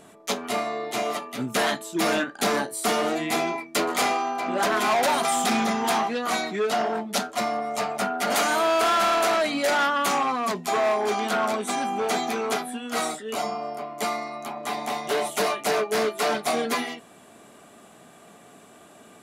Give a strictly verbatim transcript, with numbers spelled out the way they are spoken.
That's when I saw you. I watched you walking up you. Oh yeah, bro, you know it's difficult to see just what your words meant to me.